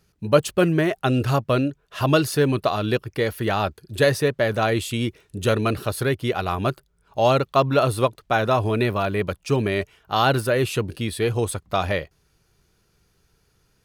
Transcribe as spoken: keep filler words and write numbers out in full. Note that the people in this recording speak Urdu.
بچپن میں اندھا پن حمل سے متعلق کیفیات جیسے پیدائشی جرمن خسرہ کی علامت اور قبل از وقت پیدا ہونے والے بچوں میں عارضۂ شبکی سے ہو سکتا ہے۔